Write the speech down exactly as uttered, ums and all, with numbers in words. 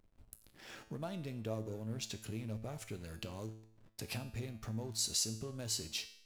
Reminding dog owners to clean up after their dog, the campaign promotes a simple message: